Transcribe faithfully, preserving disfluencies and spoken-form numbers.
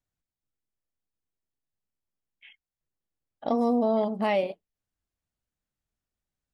おー、はい。